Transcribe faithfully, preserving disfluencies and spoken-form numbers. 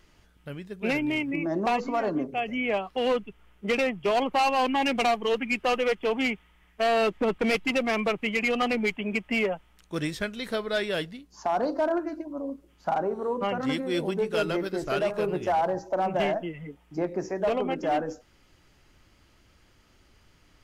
ਨਵੀਂ ਤੇ ਨਹੀਂ ਨਹੀਂ ਨਹੀਂ ਮੈਨੂੰ ਉਸ ਬਾਰੇ ਨਹੀਂ ਤਾਜੀ ਆ। ਉਹ ਜਿਹੜੇ ਜੌਲ ਸਾਹਿਬ ਆ ਉਹਨਾਂ ਨੇ ਬੜਾ ਵਿਰੋਧ ਕੀਤਾ ਉਹਦੇ ਵਿੱਚ, ਉਹ ਵੀ ਕਮੇਟੀ ਦੇ ਮੈਂਬਰ ਸੀ ਜਿਹੜੀ ਉਹਨਾਂ ਨੇ ਮੀਟਿੰਗ ਕੀਤੀ ਆ। ਕੋਈ ਰੀਸੈਂਟਲੀ ਖਬਰ ਆਈ ਅੱਜ ਦੀ? ਸਾਰੇ ਕਰਨਗੇ ਜੀ ਵਿਰੋਧ, ਸਾਰੇ ਵਿਰੋਧ ਕਰਨਗੇ। ਜੇ ਕੋਈ ਇਹੋ ਜਿਹੀ ਗੱਲ ਆ ਫਿਰ ਸਾਰੇ ਕਰਨਗੇ। ਵਿਚਾਰ ਇਸ ਤਰ੍ਹਾਂ ਦਾ ਹੈ, ਜੇ ਕਿਸੇ ਦਾ ਵਿਚਾਰ